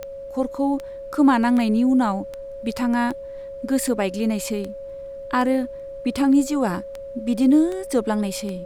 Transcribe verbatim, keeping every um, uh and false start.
खरखौ खोमा नांनायनि उनाव बिथाङा गोसो बायग्लिनायसै आरो बिथांनि जिउआ बिदिनो जोबलांनायसै।